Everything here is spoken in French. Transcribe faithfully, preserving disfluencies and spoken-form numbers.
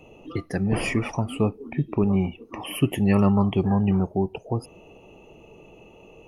est à Monsieur François Pupponi, pour soutenir l'amendement numéro trois.